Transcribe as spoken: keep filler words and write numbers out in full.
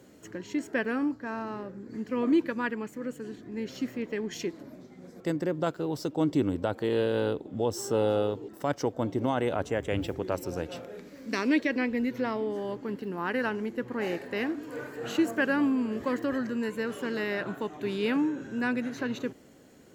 Și sperăm ca, într-o mică, mare măsură, să ne și fi reușit. Te întreb dacă o să continui, dacă o să faci o continuare a ceea ce ai început astăzi aici. Da, noi chiar ne-am gândit la o continuare, la anumite proiecte și sperăm, cu ajutorul Dumnezeu, să le înfăptuim. Ne-am gândit și la niște